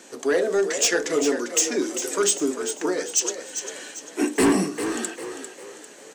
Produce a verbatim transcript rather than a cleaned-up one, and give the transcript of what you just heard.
The Brandenburg Concerto Number Two, the first movement is bridged.